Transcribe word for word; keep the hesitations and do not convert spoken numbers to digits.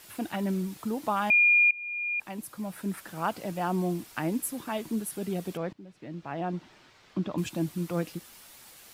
von einem globalen eins Komma fünf Grad Erwärmung einzuhalten. Das würde ja bedeuten, dass wir in Bayern unter Umständen deutlich